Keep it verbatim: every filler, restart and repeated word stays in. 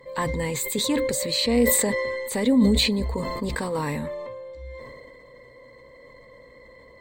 Одна из стихир посвящается царю-мученику Николаю.